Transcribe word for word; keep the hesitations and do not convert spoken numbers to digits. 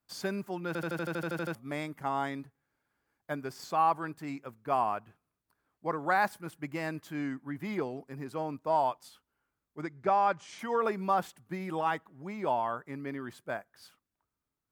sinfulness of mankind and the sovereignty of God, what Erasmus began to reveal in his own thoughts were that God surely must be like we are in many respects.